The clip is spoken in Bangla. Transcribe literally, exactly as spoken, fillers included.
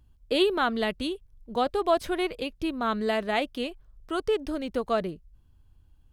এই মামলাটি গত বছরের একটি মামলার রায়কে প্রতিধ্বনিত করে।